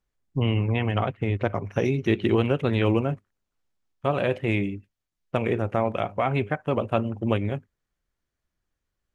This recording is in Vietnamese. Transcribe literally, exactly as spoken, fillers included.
Ừ, nghe mày nói thì tao cảm thấy dễ chịu hơn rất là nhiều luôn á. Có lẽ thì tao nghĩ là tao đã quá nghiêm khắc với bản thân của mình á.